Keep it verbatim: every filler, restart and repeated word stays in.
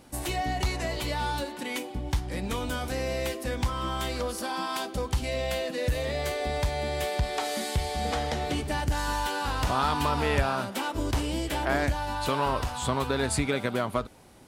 Fieri degli altri e non avete mai osato chiedere. Mamma mia, eh, sono, sono delle sigle che abbiamo fatto